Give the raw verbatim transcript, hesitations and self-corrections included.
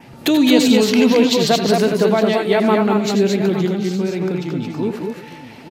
Tu jest możliwość zaprezentowania, ja mam na myśli rękodzielnictwo rękodzielników.